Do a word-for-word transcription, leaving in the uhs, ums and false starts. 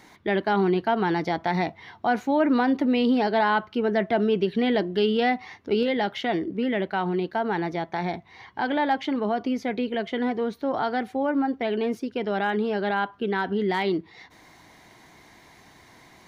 लड़का होने का माना जाता है। और फोर मंथ में ही अगर आपकी मतलब टम्मी दिखने लग गई है तो ये लक्षण भी लड़का होने का माना जाता है। अगला लक्षण बहुत ही सटीक लक्षण है दोस्तों, अगर फोर मंथ प्रेगनेंसी के दौरान ही अगर आपकी नाभि लाइन